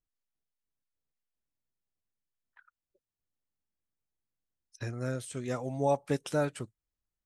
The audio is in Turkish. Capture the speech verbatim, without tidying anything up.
Senaryosu çok ya, o muhabbetler çok